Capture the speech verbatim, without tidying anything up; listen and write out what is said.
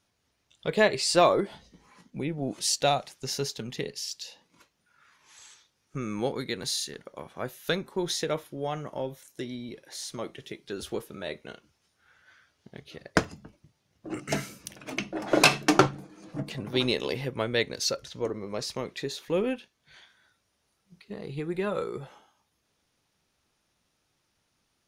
Okay, so we will start the system test. Hmm, what we're going to set off? I think we'll set off one of the smoke detectors with a magnet. Okay. Conveniently have my magnet stuck to the bottom of my smoke test fluid. Okay, here we go.